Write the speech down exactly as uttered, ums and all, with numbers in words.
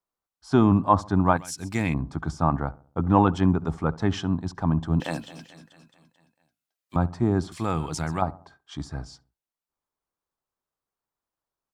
Soon, Austen writes again to Cassandra, acknowledging that the flirtation is coming to an end. "My tears flow as I write," she says.